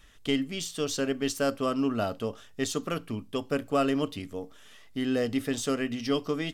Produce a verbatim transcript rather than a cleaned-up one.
che il visto sarebbe stato annullato e soprattutto per quale motivo. Il difensore di Djokovic